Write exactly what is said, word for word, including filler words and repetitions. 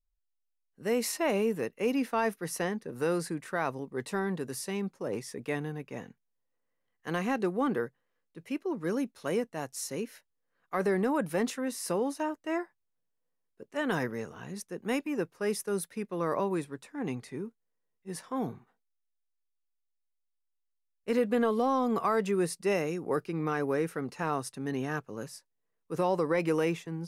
They say that eighty-five percent of those who travel return to the same place again and again. And I had to wonder, do people really play it that safe? Are there no adventurous souls out there? But then I realized that maybe the place those people are always returning to is home. It had been a long, arduous day working my way from Taos to Minneapolis, with all the regulations,